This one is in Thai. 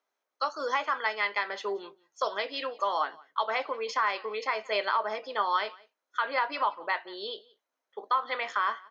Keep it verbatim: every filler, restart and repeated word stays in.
ก็คือให้ทำรายงานการประชุมส่งให้พี่ดูก่อนเอาไปให้คุณวิชัยคุณวิชัยเซ็นแล้วเอาไปให้พี่น้อยคราวที่แล้วพี่บอกหนูแบบนี้ถูกต้องใช่ไหมคะ